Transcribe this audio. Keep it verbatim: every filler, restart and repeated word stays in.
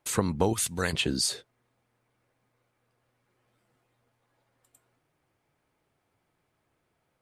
from both branches.